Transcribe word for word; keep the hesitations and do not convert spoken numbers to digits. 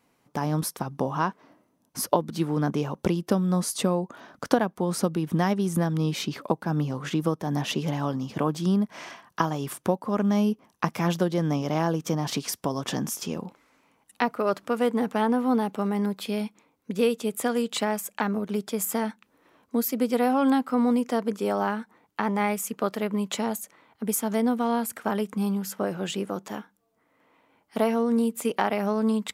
tajomstva Boha, z obdivu nad jeho prítomnosťou, ktorá pôsobí v najvýznamnejších okamihoch života našich rehoľných rodín, ale i v pokornej a každodennej realite našich spoločenstiev. Ako odpoveď na Pánovo napomenutie, bdejte celý čas a modlite sa, musí byť rehoľná komunita bdelá a nájsť si potrebný čas, aby sa venovala skvalitneniu svojho života. Rehoľníci a rehoľníčky